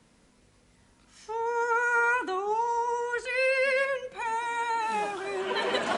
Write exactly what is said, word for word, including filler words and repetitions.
For those in peril.